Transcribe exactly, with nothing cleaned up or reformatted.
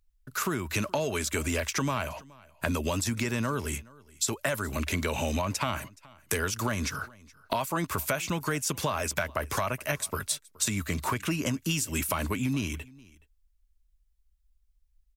Crew can always go the extra mile, and the ones who get in early so everyone can go home on time. There's Grainger, offering professional-grade supplies backed by product experts so you can quickly and easily find what you need.